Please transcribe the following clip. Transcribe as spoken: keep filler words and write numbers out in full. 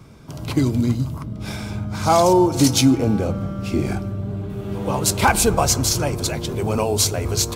Kill me? How did you end up here? Well, I was captured by some slavers, actually. They weren't all slavers.